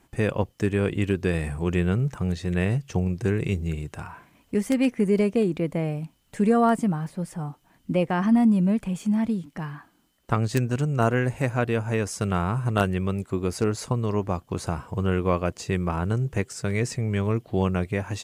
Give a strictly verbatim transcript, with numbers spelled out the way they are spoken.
앞에 엎드려 이르되 우리는 당신의 종들이니이다. 요셉이 그들에게 이르되 두려워하지 마소서. 내가 하나님을 대신하리이까. 당신들은 나를 해하려 하였으나 하나님은 그것을 손으로 바꾸사 오늘과 같이 많은 백성의 생명을 구원하게 하시